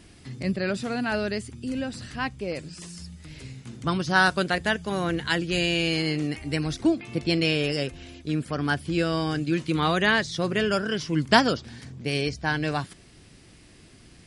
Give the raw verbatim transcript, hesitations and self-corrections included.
entre los ordenadores y los hackers. Vamos a contactar con alguien de Moscú que tiene eh, información de última hora sobre los resultados de esta nueva